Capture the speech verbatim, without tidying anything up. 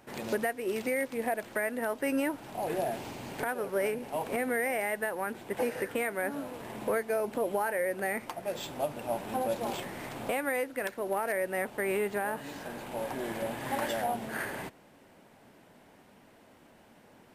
Would that be easier if you had a friend helping you? Oh, yeah. Probably. Anne-Marie, I bet, wants to take the camera or go put water in there. I bet she'd love to help you, but... Anne-Marie's going to put water in there for you, Josh. Here you go.